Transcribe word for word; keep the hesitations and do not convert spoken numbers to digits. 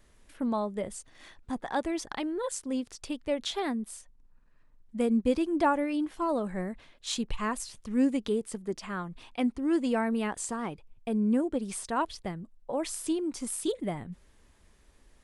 from all this, but the others I must leave to take their chance." Then bidding Dotterine follow her, she passed through the gates of the town and through the army outside, and nobody stopped them or seemed to see them.